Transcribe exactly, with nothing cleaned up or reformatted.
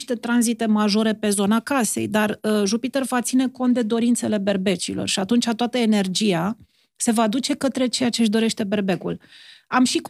niște tranzite majore pe zona casei, dar uh, Jupiter va ține cont de dorințele berbecilor și atunci toată energia se va duce către ceea ce își dorește berbecul. Am și